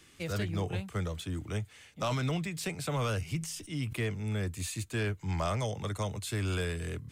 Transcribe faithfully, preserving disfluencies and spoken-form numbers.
Efter jul, nå at pynte op til jul, ikke? Nå, ja. Men nogle af de ting, som har været hits igennem de sidste mange år, når det kommer til øh,